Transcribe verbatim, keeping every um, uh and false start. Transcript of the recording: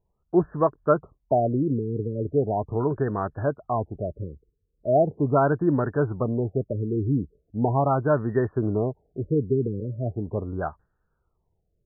اس وقت تک پالی مارواڑ کے راٹھوڑوں کے ماتحت آ چکا تھا اور تجارتی مرکز بننے سے پہلے ہی مہاراجا وجے سنگھ نے اسے دوبارہ حاصل کر لیا۔